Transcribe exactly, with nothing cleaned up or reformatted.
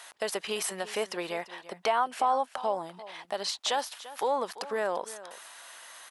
There's a piece in the fifth reader, The Downfall of Poland, that is just full of thrills.